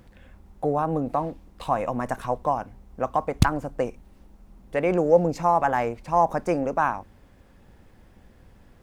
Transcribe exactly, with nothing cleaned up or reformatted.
กูว่ามึงต้องถอยออกมาจากเขาก่อนแล้วก็ไปตั้งสติจะได้รู้ว่ามึงชอบอะไรชอบเขาจริงหรือเปล่า